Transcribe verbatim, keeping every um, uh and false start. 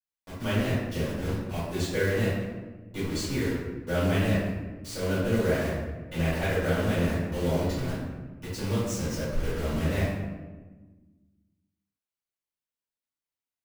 My neck, gentlemen, off this very neck. It was here, round my neck, sewn up in a rag, and I've had it round my neck a long time. It's a month since I put it round my neck.